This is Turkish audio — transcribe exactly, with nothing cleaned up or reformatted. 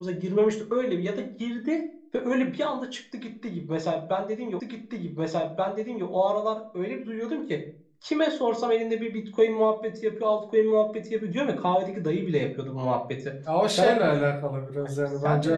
Mesela girmemişti öyle bir ya da girdi ve öyle bir anda çıktı gitti gibi. Mesela ben dediğim gibi gitti gibi. Mesela ben dediğim gibi o aralar öyle bir duyuyordum ki kime sorsam elinde bir Bitcoin muhabbeti yapıyor, altcoin muhabbeti yapıyor. Diyorum ya kahvedeki dayı bile yapıyordu bu muhabbeti. Ya o şeyle alakalı biraz yani bence.